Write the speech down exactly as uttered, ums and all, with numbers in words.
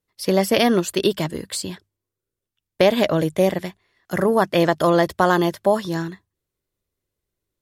sillä se ennusti ikävyyksiä. Perhe oli terve, ruuat eivät olleet palaneet pohjaan.